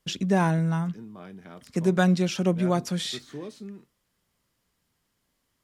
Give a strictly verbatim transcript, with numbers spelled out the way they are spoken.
idealna, kiedy będziesz robiła coś